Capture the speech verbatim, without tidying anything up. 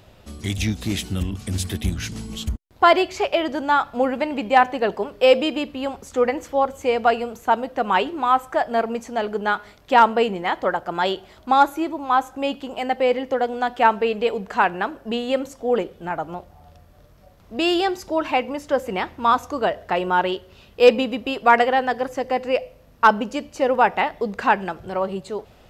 Educational institutions. പരീക്ഷ എഴുതുന്ന മുഴുവൻ വിദ്യാർത്ഥികൾക്കും എ ബി വി പിയും സ്റ്റുഡൻസ് ഫോർ സേവയും സംയുക്തമായി മാസ്ക് നിർമ്മിച്ചു നൽകുന്ന ക്യാമ്പയിനിന് തുടക്കമായി. മാസീവ് മാസ്ക് മേക്കിംഗ് എന്ന പേരിൽ തുടങ്ങുന്ന ക്യാമ്പയിന്റെ ഉദ്ഘാടനം ബി എം സ്കൂളിൽ നടന്നു. ബി എം സ്കൂൾ ഹെഡ്മിസ്ട്രസിന് മാസ്കുകൾ കൈമാറി. A B V P Vadakara Nagar secretary Abhijith Cheruvattu ഉദ്ഘാടനം നിർവഹിച്ചു.